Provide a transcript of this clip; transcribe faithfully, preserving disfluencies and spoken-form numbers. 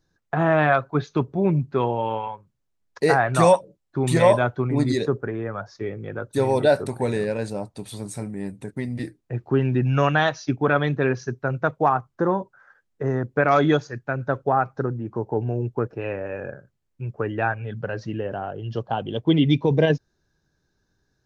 Eh, a questo punto, E eh ti ho, no, tu ti mi hai ho, dato un come indizio dire, prima, sì, mi hai dato ti un avevo indizio detto qual prima. era, esatto, sostanzialmente. Quindi E quindi non è sicuramente del settantaquattro, eh, però io settantaquattro dico comunque che in quegli anni il Brasile era ingiocabile. Quindi dico Brasile.